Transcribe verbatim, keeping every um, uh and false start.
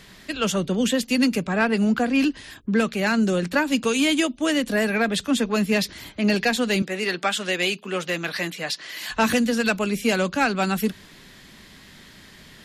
Los autobuses tienen que parar en un carril bloqueando el tráfico y ello puede traer graves consecuencias en el caso de impedir el paso de vehículos de emergencias. Agentes de la policía local van a circular